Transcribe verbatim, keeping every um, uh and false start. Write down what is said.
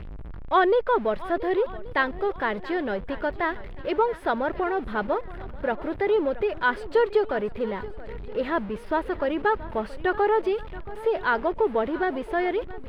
ଅନେକ ବର୍ଷ ଧରି ତାଙ୍କ କାର୍ଯ୍ୟ ନୈତିକତା ଏବଂ ସମର୍ପଣ ଭାବ ପ୍ରକୃତରେ ମୋତେ ଆଶ୍ଚର୍ଯ୍ୟ କରିଥିଲା। ଏହା ବିଶ୍ୱାସ କରିବା କଷ୍ଟକର ଯେ ସେ ଆଗକୁ ବଢ଼ିବା ବିଷୟରେ